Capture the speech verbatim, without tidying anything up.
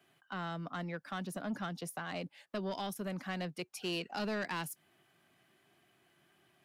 um, on your conscious and unconscious side that will also then kind of dictate other aspects